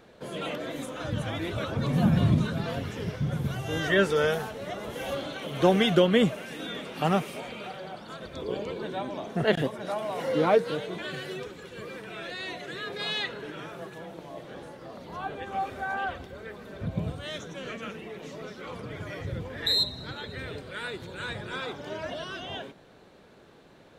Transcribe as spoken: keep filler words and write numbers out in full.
Je zlé. Domy, domy. Ano.